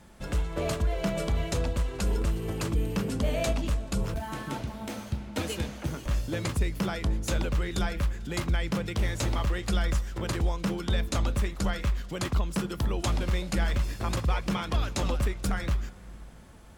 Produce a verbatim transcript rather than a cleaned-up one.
Let me take flight, celebrate life. Late night, but they can't see my brake lights. When they want go left, I'ma take right. When it comes to the flow, I'm the main guy. I'm a bad man, I'ma take time.